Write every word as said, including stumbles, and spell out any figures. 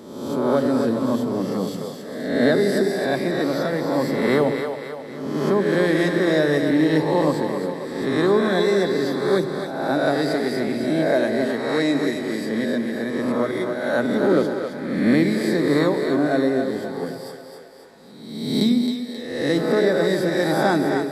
guardiano del nostro controllo. E a veces la gente no sabe cómo se creó. Yo brevemente voy a describirles cómo se creó. Se creó una ley de presupuesto. Tantas veces que se critica las leyes puentes, que se meten diferentes tipos de artículos. Meril se creó en una ley de presupuesto. Y la historia también es interesante.